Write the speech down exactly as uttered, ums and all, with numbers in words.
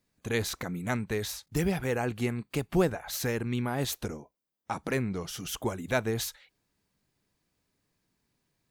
Tres caminantes, debe haber alguien que pueda ser mi maestro. Aprendo sus cualidades